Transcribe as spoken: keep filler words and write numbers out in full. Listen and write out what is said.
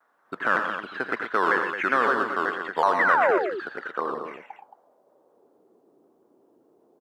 The term specific storage generally refers to volumetric specific storage.